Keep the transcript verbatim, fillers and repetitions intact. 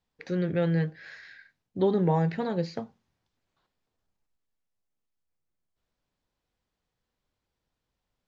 두면은 너는 마음이 편하겠어?